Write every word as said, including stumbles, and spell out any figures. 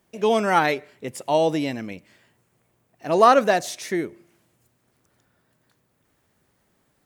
going right, it's all the enemy. And a lot of that's true.